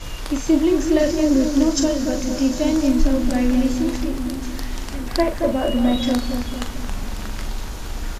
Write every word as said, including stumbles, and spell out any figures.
His siblings left him with no choice but to defend himself by releasing statements and facts about the matter.